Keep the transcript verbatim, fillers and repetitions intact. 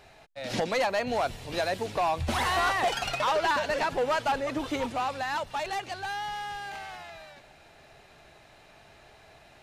ผมไม่อยากได้หมวดผมอยากได้ผู้กองเอาล่ะนะครับผมว่าตอนนี้ทุกทีมพร้อมแล้วไปเล่นกันเลย